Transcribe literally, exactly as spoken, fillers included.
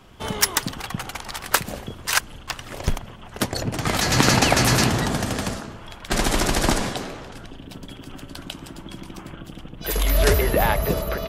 Diffuser is active.